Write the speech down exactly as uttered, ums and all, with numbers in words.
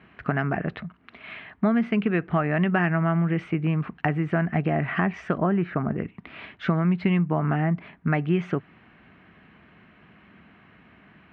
کنم براتون. ما مثل این که به پایان برنامه‌مون رسیدیم. عزیزان اگر هر سوالی شما دارین شما میتونین با من مگی